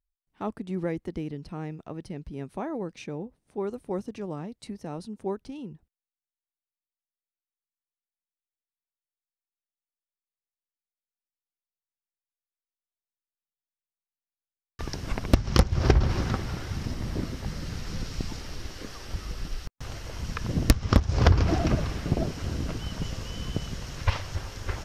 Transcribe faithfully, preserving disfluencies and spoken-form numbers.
How could you write the date and time of a ten p m fireworks show for the fourth of July two thousand fourteen?